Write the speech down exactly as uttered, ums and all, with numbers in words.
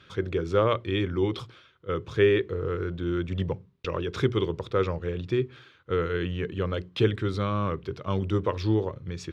près de Gaza et l'autre euh, près euh, de, du Liban. Genre, il y a très peu de reportages en réalité. Euh, il y, y en a quelques-uns, peut-être un ou deux par jour, mais c'est